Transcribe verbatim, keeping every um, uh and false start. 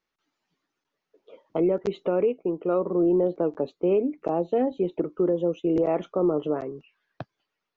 El lloc històric inclou ruïnes del castell, cases i estructures auxiliars com els banys.